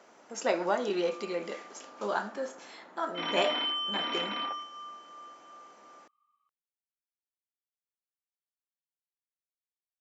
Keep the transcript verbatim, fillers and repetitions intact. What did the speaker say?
I was like, why are you reacting like that? Oh, Anta's not that, nothing.